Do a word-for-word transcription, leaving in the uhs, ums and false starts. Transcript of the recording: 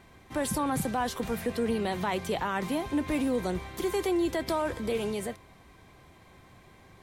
Persona së bashku për fluturime vajtje ardhje në periudhën tridhjetë e një tetor deri njëzet